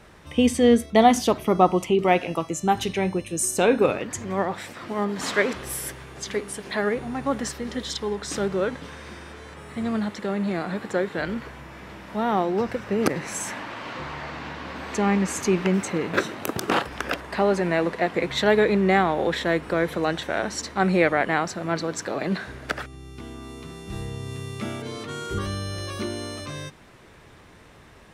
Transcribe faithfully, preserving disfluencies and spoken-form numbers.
pieces. Then I stopped for a bubble tea break and got this matcha drink, which was so good. And we're off. We're on the streets. Streets of Perry. Oh my god, this vintage store looks so good. I think I'm gonna have to go in here. I hope it's open. Wow, look at this. Dynasty vintage. Colours in there look epic. Should I go in now or should I go for lunch first? I'm here right now, so I might as well just go in.